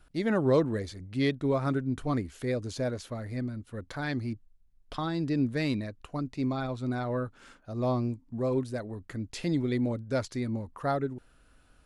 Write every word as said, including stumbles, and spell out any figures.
Even a road racer geared to one hundred twenty failed to satisfy him, and for a time he pined in vain at twenty miles an hour along roads that were continually more dusty and more crowded.